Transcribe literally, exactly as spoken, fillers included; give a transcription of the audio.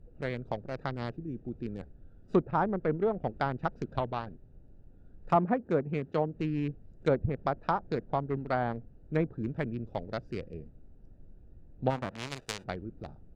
เครนของประธานาธิบดีปูตินเนี่ยสุดท้ายมันเป็นเรื่องของการชักศึกเข้าบ้านทำให้เกิดเหตุโจมตีเกิดเหตุปะทะเกิดความรุนแรงในผืนแผ่นดินของรัสเซียเองมองแบบนี้มันเกินไปหรือเปล่า